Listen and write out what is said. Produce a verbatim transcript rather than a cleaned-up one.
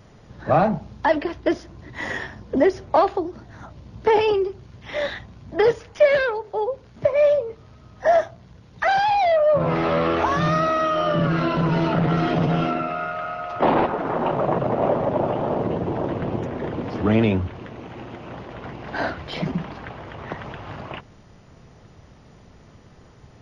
What? I've got this, this awful pain. This terrible pain. It's raining. Oh, Jim.